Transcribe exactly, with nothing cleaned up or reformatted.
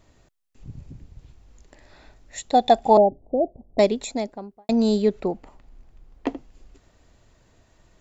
Что такое цепь вторичной компании YouTube?